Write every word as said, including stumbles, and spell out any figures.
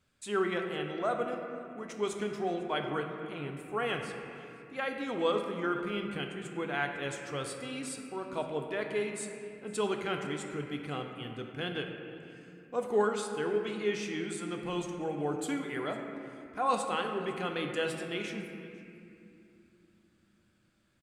Syria and Lebanon, which was controlled by Britain and France. The idea was the European countries would act as trustees for a couple of decades until the countries could become independent. Of course, there will be issues in the post-World War Two era. Palestine will become a destination